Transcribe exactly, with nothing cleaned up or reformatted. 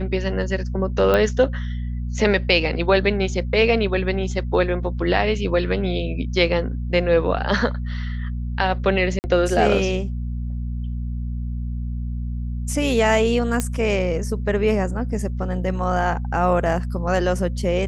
empiezan a hacer como todo esto, se me pegan y vuelven y se pegan y vuelven y se vuelven populares y vuelven y llegan de nuevo a, a ponerse en todos lados. Sí. Sí, hay unas que súper viejas, ¿no? Que se ponen de moda ahora, como de los ochenta